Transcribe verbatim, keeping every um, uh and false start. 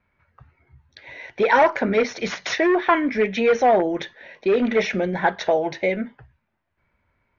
The alchemist is two hundred years old, the Englishman had told him.